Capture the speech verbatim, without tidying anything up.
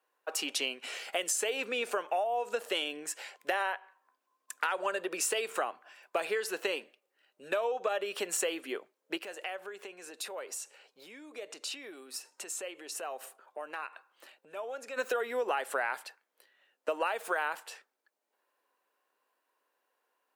teaching and save me from all of the things that I wanted to be saved from. But here's the thing. Nobody can save you because everything is a choice. You get to choose to save yourself or not. No one's going to throw you a life raft. The life raft